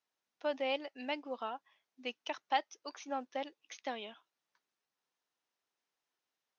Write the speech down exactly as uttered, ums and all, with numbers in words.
Podhale Magura des Carpates occidentales extérieures.